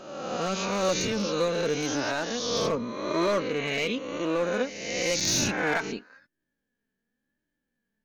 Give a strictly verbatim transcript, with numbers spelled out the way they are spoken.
L'ordre numèric, l'ordre lexicogràfic.